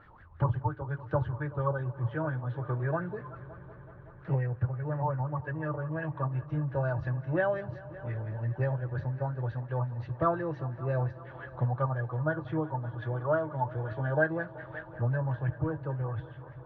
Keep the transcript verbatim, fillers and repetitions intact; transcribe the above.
Por supuesto que esto está sujeto ahora a discusión en el Consejo Deliberante, eh, porque bueno, bueno, hemos tenido reuniones con distintas entidades, eh, entidades representantes de los empleados municipales, entidades como Cámara de Comercio, como Sociedad Rural, como Federación Agraria, donde hemos expuesto los